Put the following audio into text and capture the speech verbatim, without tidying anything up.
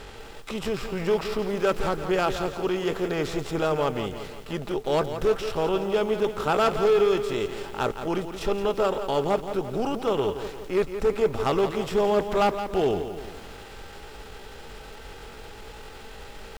কিছু সুযোগ সুবিধা থাকবে আশা করি এখানে এসেছিলাম আমি, কিন্তু অর্ধেক সরঞ্জামই তো খারাপ হয়ে রয়েছে, আর পরিচ্ছন্নতার অভাব তো গুরুতর। এর থেকে ভালো কিছু আমার প্রাপ্য।